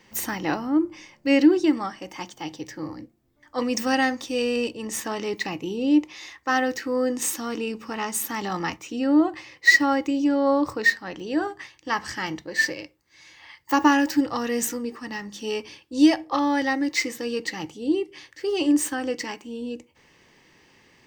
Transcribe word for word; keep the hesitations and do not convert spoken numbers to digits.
سلام به روی ماه تک تکتون. امیدوارم که این سال جدید براتون سالی پر از سلامتی و شادی و خوشحالی و لبخند باشه و براتون آرزو میکنم که یه عالم چیزای جدید توی این سال جدید